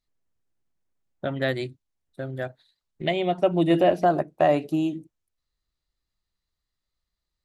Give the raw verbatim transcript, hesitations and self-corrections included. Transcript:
समझा जी, समझा। नहीं मतलब मुझे तो ऐसा लगता है कि